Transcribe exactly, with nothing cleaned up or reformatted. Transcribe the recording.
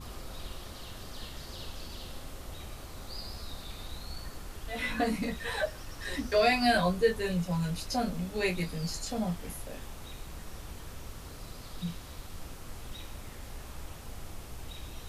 아니, 여행은 언제든 저는 추천, 누구에게든 추천하고 있어요.